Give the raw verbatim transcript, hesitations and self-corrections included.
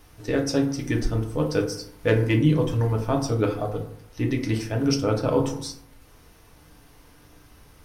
Wenn derzeit die Trend fortsetzt, werden wir nie autonome Fahrzeuge haben, lediglich ferngesteuerte Autos.